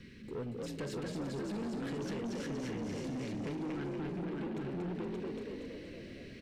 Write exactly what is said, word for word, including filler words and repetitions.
Und das, was man so präsent, präsent, wenn jemand